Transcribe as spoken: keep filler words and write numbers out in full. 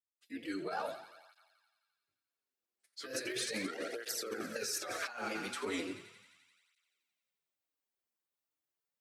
you do well. So it's interesting, there's sort of this dichotomy between